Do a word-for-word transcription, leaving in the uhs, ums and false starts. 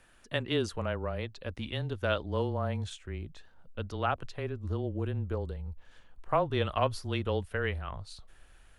and is when I write, at the end of that low-lying street, a dilapidated little wooden building, probably an obsolete old ferry house.